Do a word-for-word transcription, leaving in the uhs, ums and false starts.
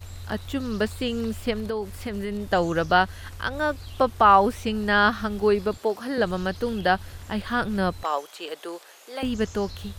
ꯑꯆꯨꯝꯕꯁꯤꯡ ꯁꯦꯝꯗꯣꯛ ꯁꯦꯝꯖꯤꯟ ꯇꯧꯔꯕ ꯑꯉꯛꯄ ꯄꯥꯎꯁꯤꯡꯅ ꯍꯪꯒꯣꯏꯕ ꯄꯣꯛꯍꯜꯂꯕ ꯃꯇꯨꯡꯗ ꯑꯩꯍꯥꯛꯅ ꯄꯥꯎ ꯆꯦ ꯑꯗꯨ ꯂꯩꯕ ꯇꯣꯛꯈꯤ ꯫